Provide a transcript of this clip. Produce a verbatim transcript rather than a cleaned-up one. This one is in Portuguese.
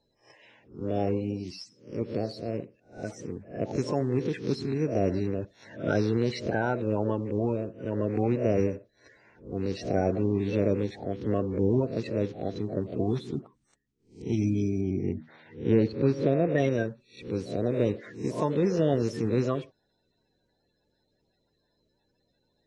Mas eu penso, assim, é porque são muitas possibilidades, né? Mas o mestrado é uma boa, é uma boa ideia. O mestrado geralmente conta uma boa quantidade de pontos em concurso e, e ele se posiciona bem, né? Se posiciona bem. E são dois anos, assim, dois anos